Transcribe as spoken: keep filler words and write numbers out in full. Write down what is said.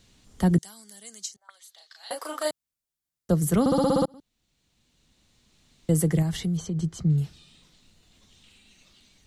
Тогда у норы начиналась такая круговерть, что взрослые разыгравшимися детьми.